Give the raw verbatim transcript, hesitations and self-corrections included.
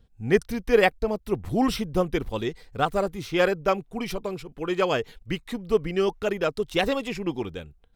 নেতৃত্বের একটামাত্র ভুল সিদ্ধান্তের ফলে রাতারাতি শেয়ারের দাম কুড়ি শতাংশ পড়ে যাওয়ায় বিক্ষুব্ধ বিনিয়োগকারীরা তো চেঁচামেচি শুরু করে দেন।